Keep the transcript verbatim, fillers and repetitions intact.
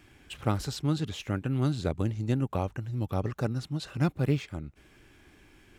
Francis منٛز ریسٹورینٹن منٛز زبٲنۍ ہٕنٛدین رکاوٹن ہنٛد مقابلہٕ کرنس منز ہنا پریشان ۔